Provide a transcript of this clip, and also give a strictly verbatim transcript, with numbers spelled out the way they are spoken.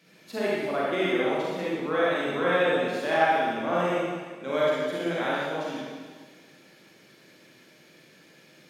Take what I gave you. I want you to take the bread, any bread, any staff, any money, no extra tunic. I just want you to